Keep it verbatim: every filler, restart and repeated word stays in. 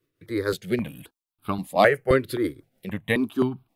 it has dwindled from five point three into ten cube